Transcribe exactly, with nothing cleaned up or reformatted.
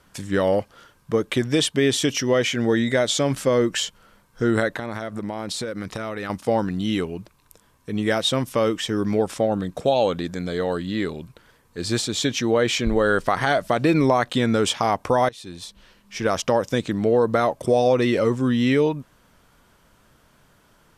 of y'all, but could this be a situation where you got some folks who had kind of have the mindset mentality, I'm farming yield, and you got some folks who are more farming quality than they are yield? Is this a situation where if I ha- if I didn't lock in those high prices, should I start thinking more about quality over yield?